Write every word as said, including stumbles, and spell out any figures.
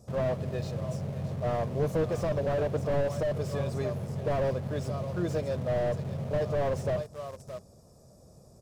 for all conditions. Um, we'll focus on the wide open throttle stuff as soon as we've got all the cruising, cruising and uh, light throttle stuff.